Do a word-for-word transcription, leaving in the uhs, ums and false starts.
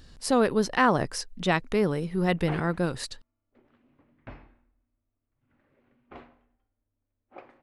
So it was Alex, Jack Bailey, who had been our ghost.